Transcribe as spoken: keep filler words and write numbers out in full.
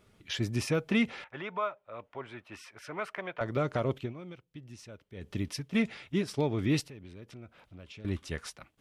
шестьдесят три, либо пользуйтесь смс-ками, тогда короткий номер пятьдесят пять тридцать три и слово «Вести» обязательно в начале текста.